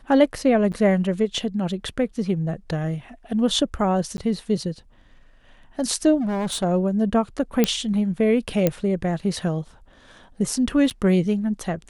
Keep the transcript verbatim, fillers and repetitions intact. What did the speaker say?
Alexey Alexandrovich had not expected him that day, and was surprised at his visit, and still more so when the doctor questioned him very carefully about his health, listened to his breathing and tapped